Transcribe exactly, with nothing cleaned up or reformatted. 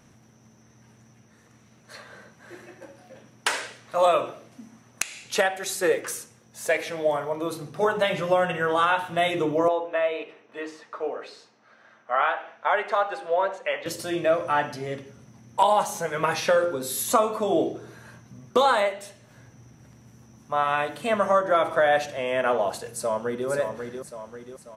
Hello. Chapter six, Section one. One of those important things you'll learn in your life, nay, the world, nay, this course. Alright? I already taught this once, and just so you know, I did awesome, and my shirt was so cool. But my camera hard drive crashed, and I lost it. So I'm redoing so it. I'm redoing, so I'm redoing. So I'm